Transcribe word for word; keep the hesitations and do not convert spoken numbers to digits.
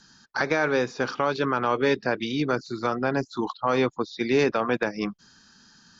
اگر به استخراج منابع طبیعی و سوزاندن سوختهای فسیلی ادامه دهیم